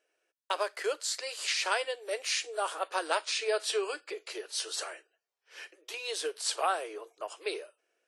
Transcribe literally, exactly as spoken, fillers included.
Aber kürzlich scheinen Menschen nach Appalachia zurückgekehrt zu sein. Diese zwei und noch mehr